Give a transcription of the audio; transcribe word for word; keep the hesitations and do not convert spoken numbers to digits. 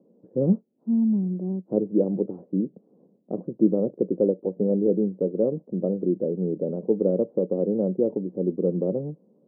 Huh? Oh my god. Harus diamputasi. Aku sedih banget ketika lihat postingan dia di Instagram tentang berita ini, dan aku berharap suatu hari nanti aku bisa liburan bareng